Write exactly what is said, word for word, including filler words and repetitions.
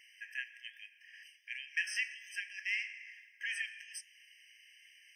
Alors merci pour vous abonner, plusieurs pouces.